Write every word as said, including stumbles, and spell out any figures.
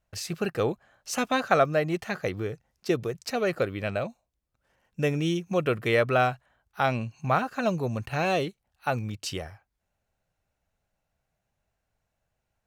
थोरसिफोरखौ साफा खालामनायनि थाखायबो जोबोद साबायखर, बिनानाव। नोंनि मदद गैयाब्ला आं मा खालामगौमोनथाय आं मिथिया।